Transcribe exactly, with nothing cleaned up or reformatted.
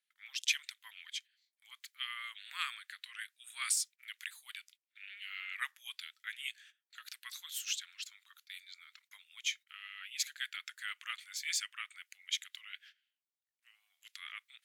может чем-то помочь. Вот э, мамы, которые у вас приходят, э, работают, они как-то подходят, слушайте, а может вам как-то, я не знаю, там помочь? Э, есть какая-то такая обратная связь, обратная помощь, которая вот, от,